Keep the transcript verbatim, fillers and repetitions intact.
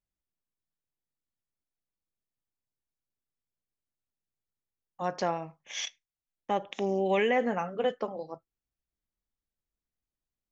맞아. 나도 원래는 안 그랬던 것 같아.